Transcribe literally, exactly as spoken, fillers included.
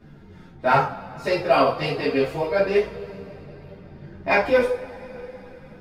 Tá? Central tem T V Full H D. Aqui eu